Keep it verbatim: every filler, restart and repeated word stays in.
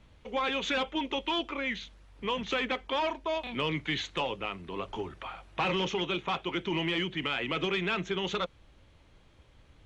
Guaio se appunto tu, Chris, non sei d'accordo? Non ti sto dando la colpa. Parlo solo del fatto che tu non mi aiuti mai, ma d'ora innanzi non sarà...